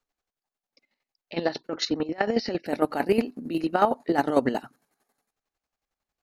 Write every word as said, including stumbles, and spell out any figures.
En las proximidades el ferrocarril Bilbao-La Robla.